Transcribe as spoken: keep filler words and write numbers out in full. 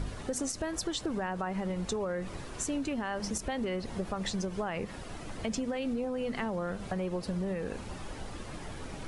The suspense which the rabbi had endured seemed to have suspended the functions of life, and he lay nearly an hour unable to move.